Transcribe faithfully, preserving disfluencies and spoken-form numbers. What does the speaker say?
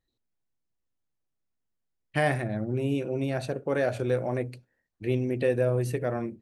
হ্যাঁ হ্যাঁ, উনি উনি আসার পরে আসলে অনেক ঋণ মিটাই দেওয়া হয়েছে, কারণ